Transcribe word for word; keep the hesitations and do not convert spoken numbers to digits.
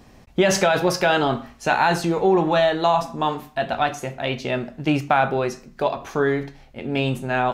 Yes guys, what's going on? So as you're all aware, last month at the I T C F A G M, these bad boys got approved. It means now